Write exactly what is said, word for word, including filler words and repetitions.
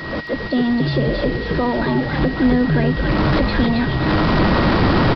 with the stand to its full length with no break between it.